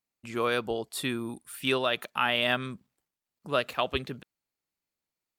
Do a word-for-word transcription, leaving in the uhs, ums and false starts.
enjoyable to feel like I am like helping to